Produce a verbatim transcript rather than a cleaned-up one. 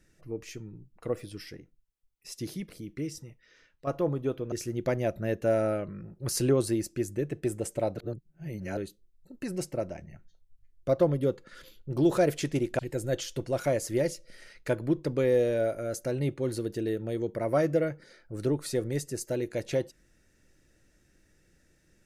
В общем, кровь из ушей. Стихи, пхи, песни. Потом идет у нас, если непонятно, это слезы из пизды, это пиздострадание. То есть ну, пиздострадание. Потом идет глухарь в четыре ка. Это значит, что плохая связь. Как будто бы остальные пользователи моего провайдера вдруг все вместе стали качать